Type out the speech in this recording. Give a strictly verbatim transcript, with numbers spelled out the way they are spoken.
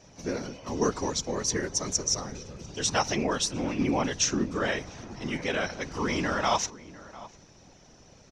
been a, a workhorse for us here at Sunset Sign. There's nothing worse than when you want a true gray and you get a, a green or an off green.